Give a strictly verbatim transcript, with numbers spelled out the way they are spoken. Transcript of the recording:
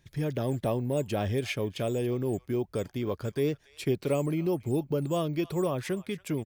કૃપયા ડાઉનટાઉનમાં જાહેર શૌચાલયોનો ઉપયોગ કરતી વખતે છેતરામણીનો ભોગ બનવા અંગે થોડો આશંકિત છું.